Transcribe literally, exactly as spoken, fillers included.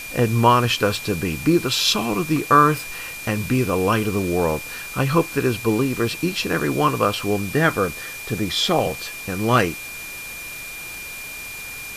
admonished us to be. Be the salt of the earth and be the light of the world. I hope that as believers, each and every one of us will endeavor to be salt and light